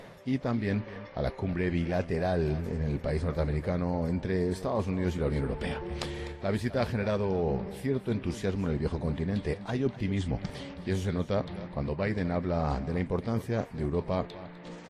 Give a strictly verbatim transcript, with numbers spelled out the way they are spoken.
y también a la cumbre bilateral en el país norteamericano entre Estados Unidos y la Unión Europea. La visita ha generado cierto entusiasmo en el viejo continente, hay optimismo, y eso se nota cuando Biden habla de la importancia de Europa